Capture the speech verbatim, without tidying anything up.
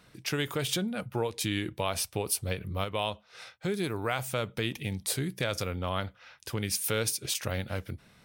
Trivia question brought to you by Sportsmate Mobile. Who did Rafa beat in two thousand nine to win his first Australian Open?